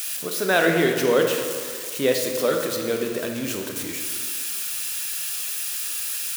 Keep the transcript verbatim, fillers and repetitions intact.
What's the matter here, George? He asked the clerk as he noted the unusual confusion.